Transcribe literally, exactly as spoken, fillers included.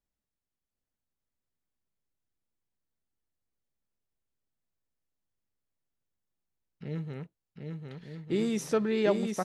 Uhum, uhum, uhum. E sobre alguns E